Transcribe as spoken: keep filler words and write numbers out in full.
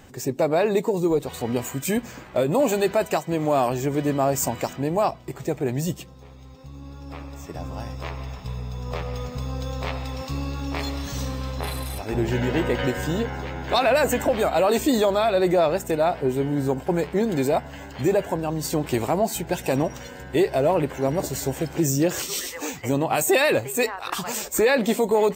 que c'est pas mal, les courses de voitures sont bien foutues. Euh, non, je n'ai pas de carte mémoire, je veux démarrer sans carte mémoire. Écoutez un peu la musique. C'est la vraie. Regardez le jeu lyrique avec les filles. Oh là là, c'est trop bien. Alors les filles, il y en a, là les gars, restez là. Je vous en promets une déjà, dès la première mission, qui est vraiment super canon. Et alors les programmeurs se sont fait plaisir. Ils en ont... Ah, c'est elle, c'est ah, c'est elle qu'il faut qu'on retrouve.